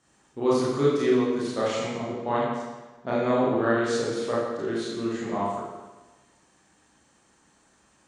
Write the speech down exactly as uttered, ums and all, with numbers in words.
It was a good deal of discussion on the point, and no very satisfactory solution offered.